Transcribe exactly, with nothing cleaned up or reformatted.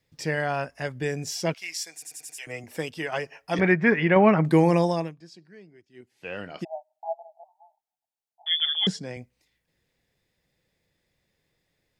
Tara, have been sucky since the beginning. Thank you. I, I'm yeah. going to do it. You know what? I'm going all on. I'm disagreeing with you. Fair enough. You know, listening.